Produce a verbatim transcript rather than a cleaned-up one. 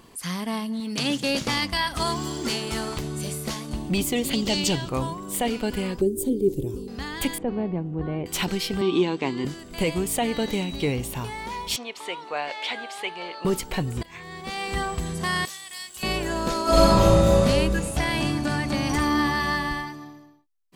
사랑이 내게 다가오네요. 미술 상담 전공 사이버대학원 설립으로 특성화 명문의 자부심을 이어가는 대구 사이버대학교에서 신입생과 편입생을 모집합니다.